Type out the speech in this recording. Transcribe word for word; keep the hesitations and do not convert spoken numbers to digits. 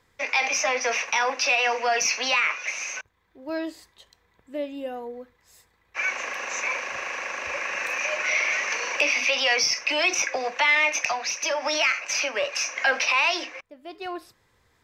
Episodes of L J O Rose Reacts. Worst videos. If a video's good or bad, I'll still react to it, okay? The video's